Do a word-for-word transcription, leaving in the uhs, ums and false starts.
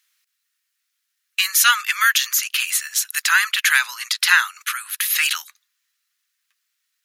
In some emergency cases, the time to travel into town proved fatal.